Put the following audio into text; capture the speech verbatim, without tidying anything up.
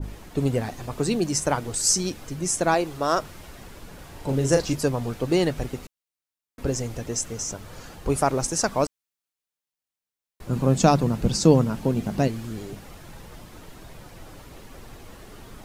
Tu mi dirai, eh, ma così mi distrago. Sì, ti distrai, ma come esercizio va molto bene perché ti presenta te stessa. Puoi fare la stessa cosa. Ho incrociato una persona con i capelli